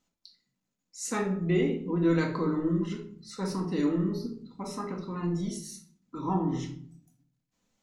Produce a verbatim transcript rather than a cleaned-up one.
cinq B rue de la Collonge, soixante et onze, trois cent quatre-vingt-dix, Granges